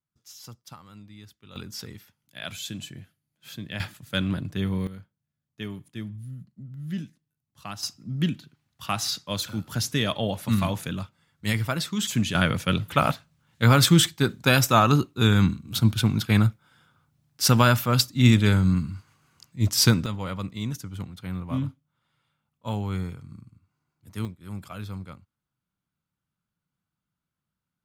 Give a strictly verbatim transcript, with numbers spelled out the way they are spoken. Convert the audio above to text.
så tager man lige og spiller lidt safe. Ja, er du sindssyg. Ja, for fanden, mand. Det er jo, det er jo, det er jo vildt pres, vildt pres at skulle præstere over for mm. fagfæller. Men jeg kan faktisk huske, synes jeg i hvert fald, klart. Jeg kan faktisk huske, da jeg startede øh, som personlig træner, så var jeg først i et, øh, i et center, hvor jeg var den eneste personlige træner, der var mm. der. Og øh, det er jo, det er jo en gratis omgang.